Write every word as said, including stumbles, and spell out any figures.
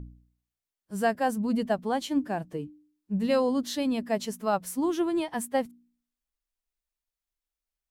Заказ будет оплачен картой. Для улучшения качества обслуживания оставьте